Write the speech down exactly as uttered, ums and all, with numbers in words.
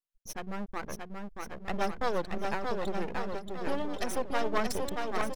said my father, said my father, and I followed him out of the room, feeling as if I wanted to cross